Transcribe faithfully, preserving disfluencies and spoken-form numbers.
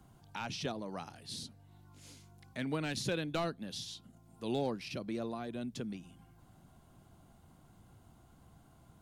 I shall arise. And when I sit in darkness, the Lord shall be a light unto me.